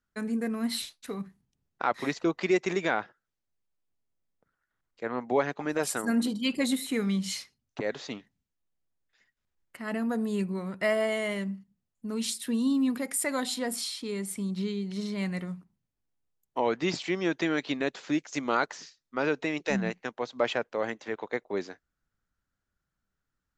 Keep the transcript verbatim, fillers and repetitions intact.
ainda não achou. Ah, por isso que eu queria te ligar. Quero uma boa recomendação. Precisando de dicas de filmes. Quero sim. Caramba, amigo. É... No streaming, o que é que você gosta de assistir, assim, de, de gênero? Ó, de streaming eu tenho aqui Netflix e Max, mas eu tenho internet, Hum. então eu posso baixar torrent e ver qualquer coisa.